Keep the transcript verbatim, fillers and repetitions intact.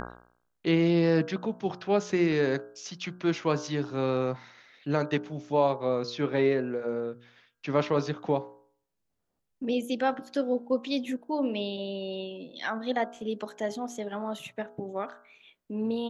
Et euh, du coup, pour toi, c'est euh, si tu peux choisir euh, l'un des pouvoirs euh, surréels, euh, tu vas choisir quoi? Mais c'est pas pour te recopier du coup, mais en vrai, la téléportation, c'est vraiment un super pouvoir. Mais